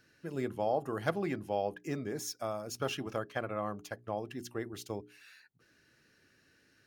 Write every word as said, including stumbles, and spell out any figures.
involved or heavily involved in this, uh, especially with our Canadarm technology. It's great we're still